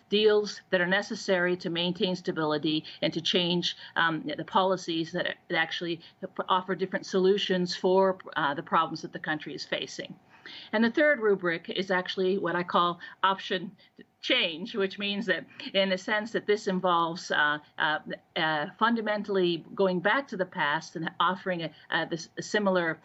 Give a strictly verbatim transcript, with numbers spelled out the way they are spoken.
deals that are necessary to maintain stability and to change um, the policies that actually offer different solutions for uh, the problems that the country is facing. And the third rubric is actually what I call option change, which means that in a sense that this involves uh, uh, uh, fundamentally going back to the past and offering a, uh, this, a similar